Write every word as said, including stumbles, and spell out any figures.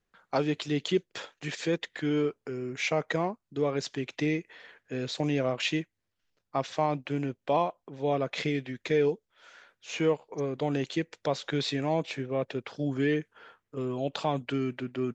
avec l'équipe du fait que euh, chacun doit respecter euh, son hiérarchie afin de ne pas voilà, créer du chaos sur, euh, dans l'équipe parce que sinon tu vas te trouver euh, en train de, de, de,